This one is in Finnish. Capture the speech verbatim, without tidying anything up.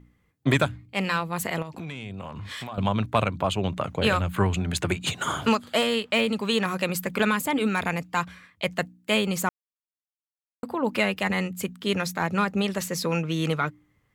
Mitä? Enää on vaan se elokuva. Niin on. Maailma on mennyt parempaa suuntaan, kuin ei enää Frozen-nimistä viinaa. Mutta ei, ei niinku viinahakemista. Kyllä mä sen ymmärrän, että, että teini saa joku lukioikäinen sit kiinnostaa, että no, että miltä se sun viini vaikka